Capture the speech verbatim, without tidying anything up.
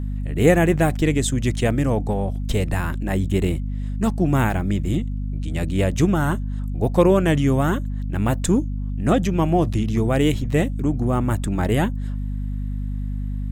rĩera rĩthakire gĩcunjĩ kĩa mĩrongo kenda na igĩrĩ. No kuma aramithi nginyagia Juma gũkorwo na riũa na matu, no Jumamothi riũa rĩehithe rungu wa matu marĩa